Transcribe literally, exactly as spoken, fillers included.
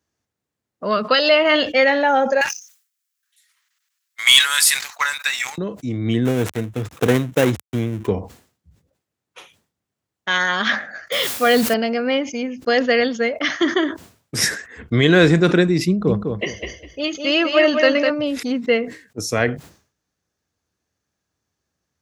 O, ¿cuáles eran, eran las otras? mil novecientos cuarenta y uno y mil novecientos treinta y cinco. Ah, por el tono que me decís, puede ser el C. mil novecientos treinta y cinco. Y sí, sí por el tono que me dijiste. Exacto.